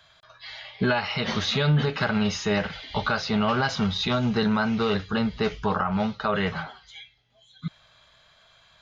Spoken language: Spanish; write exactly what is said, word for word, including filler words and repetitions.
La ejecución de Carnicer ocasionó la asunción del mando del frente por Ramón Cabrera.